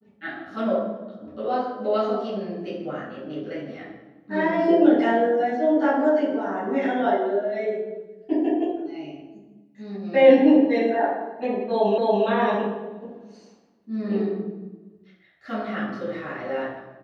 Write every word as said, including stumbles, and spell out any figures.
อะ ขนม เราว่า เราว่าเขากินติดหวานนิด ๆ อะไรอย่างเงี้ย ใชอื่ ม คิดเหมือนกันเลย ส้มตำก็ติดหวาน ไม่อร่อยเลย ใช่ อือฮึ เป็น เป็นแบบ เป็นปม ปมมาก อืม คำถามสุดท้ายแล้ว